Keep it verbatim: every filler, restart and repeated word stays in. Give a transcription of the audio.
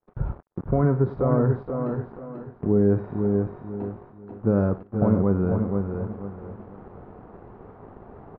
the point of the star with with the point where the